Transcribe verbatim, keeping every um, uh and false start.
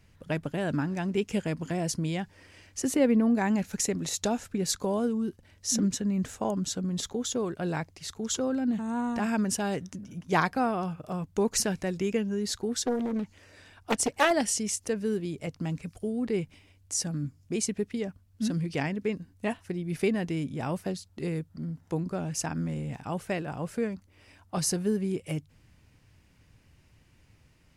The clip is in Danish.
repareret mange gange, det ikke kan repareres mere. Så ser vi nogle gange, at for eksempel stof bliver skåret ud som mm. sådan en form som en skosål og lagt i skosålerne. Ah. Der har man så jakker og, og bukser, der ligger nede i skosålerne. Og til allersidst, der ved vi, at man kan bruge det som W C-papir, mm. som hygiejnebind, ja. Fordi vi finder det i affaldsbunker øh, sammen med affald og afføring. Og så ved vi, at